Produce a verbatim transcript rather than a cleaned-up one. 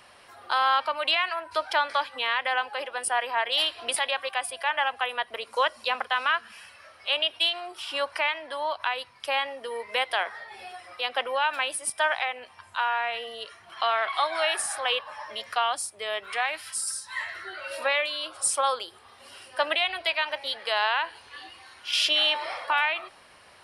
Uh, kemudian untuk contohnya dalam kehidupan sehari-hari bisa diaplikasikan dalam kalimat berikut. Yang pertama, anything you can do, I can do better. Yang kedua, my sister and I are always late because the drives very slowly. Kemudian untuk yang ketiga, she find